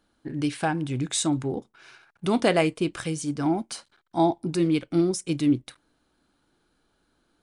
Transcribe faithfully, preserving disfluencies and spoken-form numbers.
des femmes du Luxembourg, dont elle a été présidente en deux mille onze et deux mille douze.